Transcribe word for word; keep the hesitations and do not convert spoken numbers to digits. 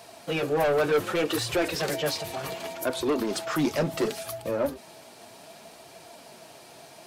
of war, whether a preemptive strike is ever justified. Absolutely, it's preemptive, you know?